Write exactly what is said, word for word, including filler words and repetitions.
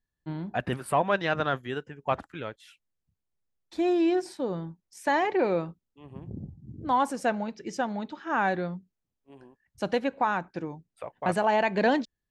Hum. Aí teve só uma ninhada na vida, teve quatro filhotes. Que isso? Sério? Uhum. Nossa, isso é muito, isso é muito raro. Uhum. Só teve quatro. Só Mas quatro. ela era grande.